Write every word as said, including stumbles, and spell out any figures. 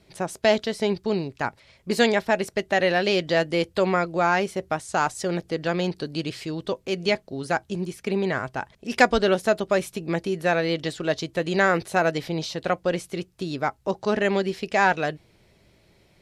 Questa specie se impunita. Bisogna far rispettare la legge, ha detto, ma guai se passasse un atteggiamento di rifiuto e di accusa indiscriminata. Il capo dello Stato poi stigmatizza la legge sulla cittadinanza, la definisce troppo restrittiva, occorre modificarla.